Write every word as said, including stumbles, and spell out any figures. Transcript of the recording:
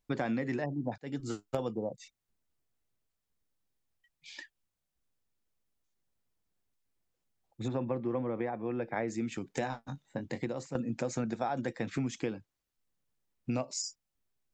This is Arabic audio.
بتاع النادي الاهلي محتاج يتظبط دلوقتي. خصوصا برضو رامي ربيعه بيقول لك عايز يمشي وبتاع، فانت كده اصلا انت اصلا الدفاع عندك كان فيه مشكله، نقص.